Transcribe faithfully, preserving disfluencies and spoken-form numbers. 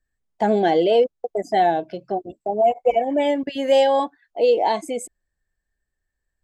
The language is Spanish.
tan maléfico, o sea, que con, con este un video y así